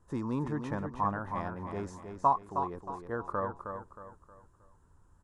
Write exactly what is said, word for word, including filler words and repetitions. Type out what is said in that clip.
She leaned her chin upon her hand and gazed thoughtfully at the scarecrow.